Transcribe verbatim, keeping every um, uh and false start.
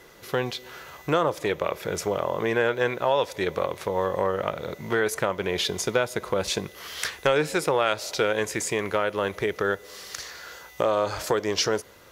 different? None of the above as well. I mean, and, and all of the above, or, or uh, various combinations. So that's the question. Now, this is the last uh, N C C N guideline paper uh, for the insurance.